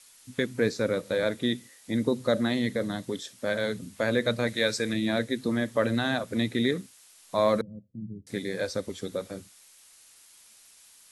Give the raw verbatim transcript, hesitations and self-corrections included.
पे प्रेशर रहता है यार कि इनको करना ही है, करना है कुछ। पह, पहले का था कि ऐसे नहीं यार कि तुम्हें पढ़ना है अपने के लिए और अपने देश के लिए, ऐसा कुछ होता था।